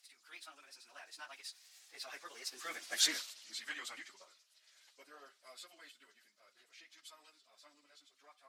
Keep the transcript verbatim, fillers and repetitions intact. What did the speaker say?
to create sonoluminescence in the lab. It's not like it's it's a hyperbole. It's been proven. I've seen it. You can see videos on YouTube about it. But there are uh, several ways to do it. You can uh, they have a shake tube sonoluminescence, a drop top.